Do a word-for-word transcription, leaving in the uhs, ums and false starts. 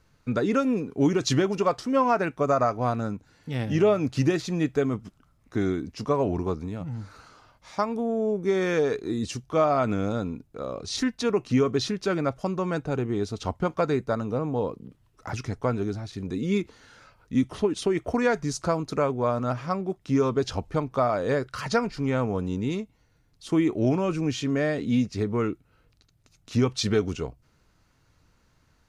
이런 오히려 지배구조가 투명화될 거다라고 하는 예. 이런 기대 심리 때문에 그 주가가 오르거든요. 음. 한국의 이 주가는 어, 실제로 기업의 실적이나 펀더멘탈에 비해서 저평가되어 있다는 것은 뭐 아주 객관적인 사실인데 이, 이 소위 코리아 디스카운트라고 하는 한국 기업의 저평가의 가장 중요한 원인이 소위 오너 중심의 이 재벌 기업 지배구조.